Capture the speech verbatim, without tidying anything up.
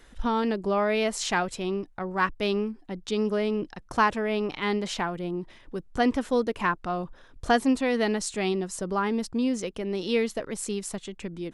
Upon a glorious shouting, a rapping, a jingling, a clattering, and a shouting, with plentiful da capo, pleasanter than a strain of sublimest music in the ears that receive such a tribute.